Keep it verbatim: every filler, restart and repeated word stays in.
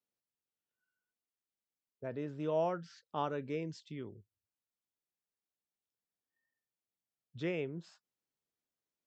That is, the odds are against you. James,